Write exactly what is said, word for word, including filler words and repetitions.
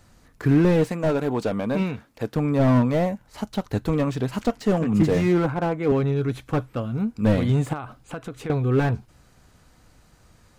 근래의 생각을 해보자면은 음. 대통령의 사적 대통령실의 사적 채용 문제, 지지율 하락의 원인으로 짚었던 네. 뭐 인사 사적 채용 논란.